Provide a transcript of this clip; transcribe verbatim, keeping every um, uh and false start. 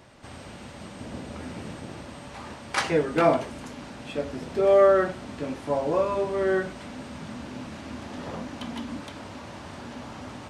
Okay, we're going. Shut this door. Don't fall over.